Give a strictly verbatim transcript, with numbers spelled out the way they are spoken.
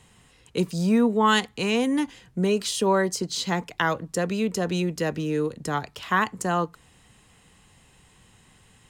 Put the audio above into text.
If you want in, make sure to check out w w w dot cat del